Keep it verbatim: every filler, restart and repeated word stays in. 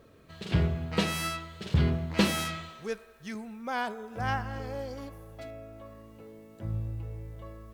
With you, my life